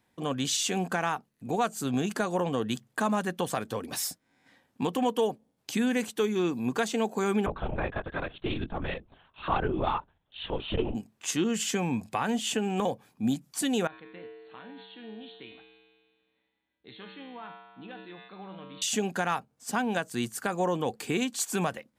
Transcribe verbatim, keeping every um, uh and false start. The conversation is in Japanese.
の立春からごがつむいか頃の立夏までとされております。もともと旧暦という昔の暦の考え方から来ているため、春は初春、中春、晩春のみっつに分けて三春にしています。初春はにがつよっか頃の立春からさんがついつか頃の啓蟄まで、